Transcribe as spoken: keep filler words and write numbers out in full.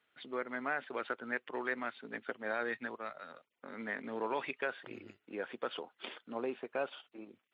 duerme más, vas a tener problemas de enfermedades neuro, ne, neurológicas y, uh-huh. y así pasó. No le hice caso y